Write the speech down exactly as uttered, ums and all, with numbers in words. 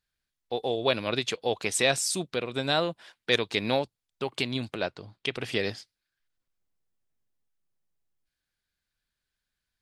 O, o bueno, mejor dicho, o que sea súper ordenado, pero que no toque ni un plato. ¿Qué prefieres?